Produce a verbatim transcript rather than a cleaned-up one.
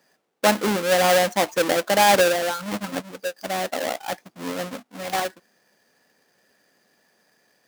วันอื่นเวลาวันสอบเสร็จแล้วก็ได้โดยล้างให้ทั้งอาทิตย์เลยก็ได้แต่ว่าอาทิตย์นี้มันไม่ได้